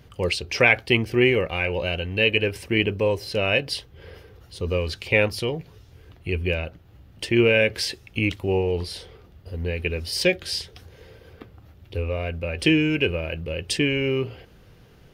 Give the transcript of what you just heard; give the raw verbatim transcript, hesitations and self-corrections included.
or subtracting three, or I will add a negative three to both sides. So those cancel. You've got two x equals a negative six. Divide by two, divide by two.